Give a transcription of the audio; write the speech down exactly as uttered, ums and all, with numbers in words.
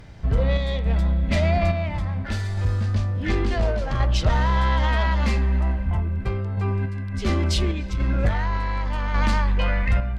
Yeah, yeah, you know I try to treat you right.